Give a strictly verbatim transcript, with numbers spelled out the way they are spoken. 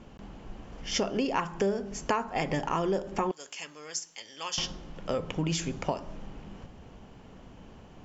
Shortly after, staff at the outlet found the cameras and lodged a police report.